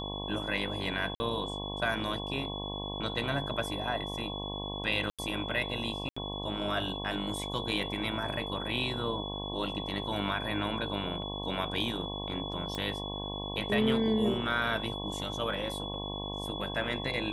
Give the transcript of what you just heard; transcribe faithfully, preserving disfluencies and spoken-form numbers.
los Reyes Vallenatos, o sea, no es que no tengan las capacidades, sí, pero siempre eligen como al, al músico que ya tiene más recorrido o el que tiene como más renombre como, como apellido. Entonces, este año hubo una discusión sobre eso. Supuestamente el